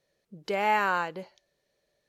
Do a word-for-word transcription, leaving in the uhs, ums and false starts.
Dad